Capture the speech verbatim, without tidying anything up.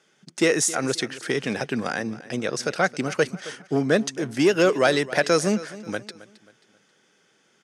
Der ist Unrestricted Free Agent, hatte nur einen Einjahresvertrag. Dementsprechend im Moment wäre Riley Patterson, Moment,